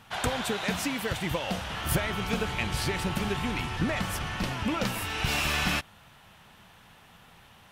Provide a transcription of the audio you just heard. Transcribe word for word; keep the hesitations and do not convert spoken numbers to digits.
Concert at Sea Festival, vijfentwintig en zesentwintig juni met Bluff.